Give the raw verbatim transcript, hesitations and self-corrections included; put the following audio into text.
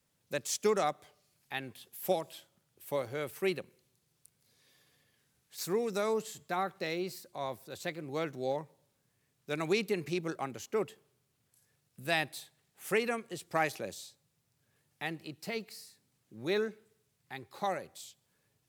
that stood up and fought for her freedom. Through those dark days of the Second World War, the Norwegian people understood that freedom is priceless, and it takes will and courage